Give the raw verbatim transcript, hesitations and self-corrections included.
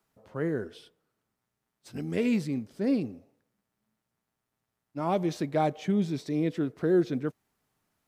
prayers. It's an amazing thing. Now, obviously, God chooses to answer prayers in different